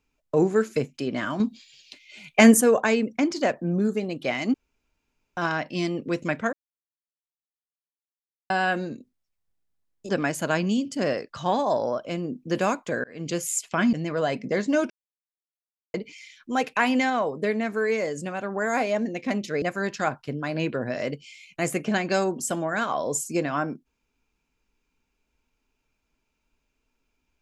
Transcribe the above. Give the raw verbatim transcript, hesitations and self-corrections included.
over fifty now. And so I ended up moving again uh, in with my partner. Um, them, I said, I need to call and the doctor and just find. And they were like, there's no. I'm like, I know there never is, no matter where I am in the country, never a truck in my neighborhood. And I said, can I go somewhere else? You know, I'm